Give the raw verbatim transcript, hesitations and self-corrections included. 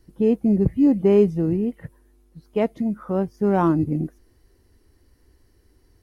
dedicating a few days a week to sketching her surroundings.